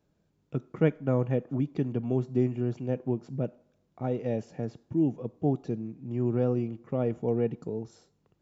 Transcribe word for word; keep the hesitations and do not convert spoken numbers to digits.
a crackdown had weakened the most dangerous networks but I S has proved a potent new rallying cry for radicals